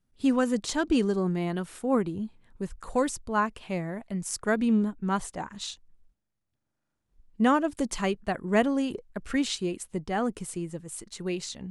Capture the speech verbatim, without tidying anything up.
He was a chubby little man of forty, with coarse black hair and scrubby m- mustache. Not of the type that readily appreciates the delicacies of a situation.